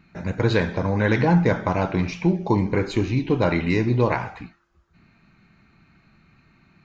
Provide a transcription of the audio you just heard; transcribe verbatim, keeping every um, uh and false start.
Ne presentano un elegante apparato in stucco impreziosito da rilievi dorati.